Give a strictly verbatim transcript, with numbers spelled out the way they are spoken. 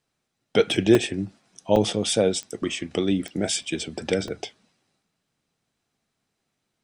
But tradition also says that we should believe the messages of the desert.